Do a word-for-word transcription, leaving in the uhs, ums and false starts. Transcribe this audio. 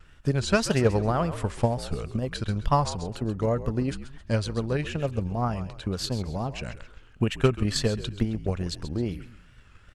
The necessity of allowing for falsehood makes it impossible to regard belief as a relation of the mind to a single object, which could be said to be what is believed.